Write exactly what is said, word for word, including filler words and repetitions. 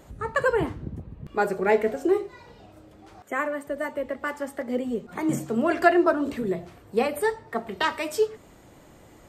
आता का बाया माझं कोण ऐकतच नाही. चार वाजता जाते तर पाच वाजता घरी ये आणि नुसतं मोल करून बनवून ठेवलंय. यायचं कपडे टाकायची